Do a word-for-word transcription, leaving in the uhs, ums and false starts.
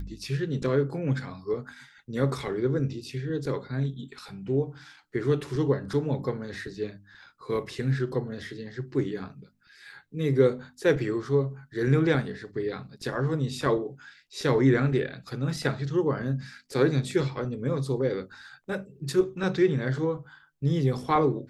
其实你到一个公共场合，你要考虑的问题，其实在我看来很多，比如说图书馆周末关门的时间和平时关门的时间是不一样的。那个再比如说人流量也是不一样的。假如说你下午下午一两点，可能想去图书馆人早就已经去好了，你没有座位了，那就那对于你来说，你已经花了五